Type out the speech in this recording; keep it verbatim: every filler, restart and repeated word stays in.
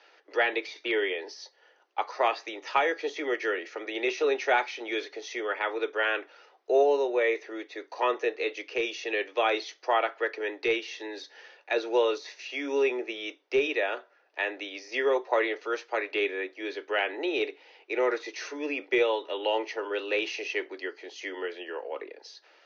brand experience across the entire consumer journey, from the initial interaction you as a consumer have with a brand all the way through to content, education, advice, product recommendations, as well as fueling the data and the zero-party and first-party data that you as a brand need in order to truly build a long-term relationship with your consumers and your audience.